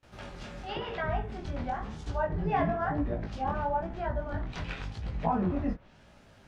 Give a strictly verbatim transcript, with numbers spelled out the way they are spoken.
Hey, nice, Cecilia. What's the other one? Yeah, what is the other one? Wow, look at this.